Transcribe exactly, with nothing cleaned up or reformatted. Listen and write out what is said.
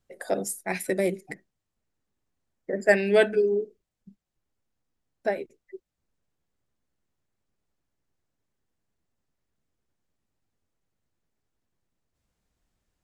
خلاص هحسبها لك عشان برضه. طيب.